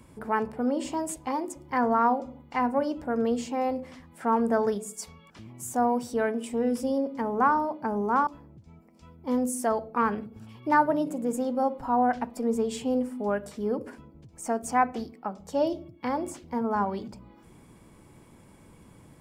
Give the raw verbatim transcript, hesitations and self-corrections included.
grant permissions and allow every permission from the list. So here I'm choosing allow, allow, and so on. Now we need to disable power optimization for cube. So tap the OK and allow it.